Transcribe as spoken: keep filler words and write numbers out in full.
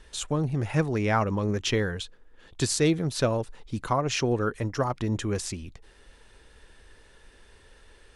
swung him heavily out among the chairs. To save himself, he caught a shoulder and dropped into a seat.